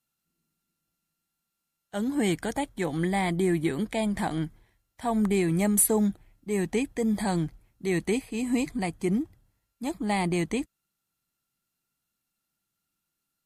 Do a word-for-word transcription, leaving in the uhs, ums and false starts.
Ấn huyệt có tác dụng là điều dưỡng can thận, thông điều nhâm xung, điều tiết tinh thần, điều tiết khí huyết là chính, nhất là điều tiết